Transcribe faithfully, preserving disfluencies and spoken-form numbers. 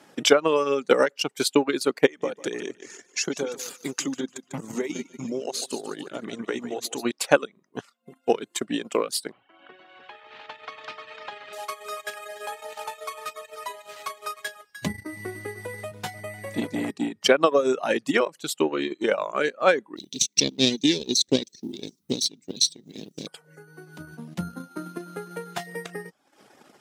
the general direction of the story is okay, but they should have included way more story. I mean, way more storytelling for it to be interesting. The, the, the general idea of the story, yeah, I, I agree. The general idea is quite cool and quite interesting, yeah, but